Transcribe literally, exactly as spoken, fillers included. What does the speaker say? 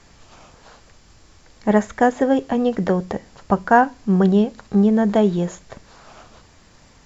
рассказывай анекдоты пока мне не надоест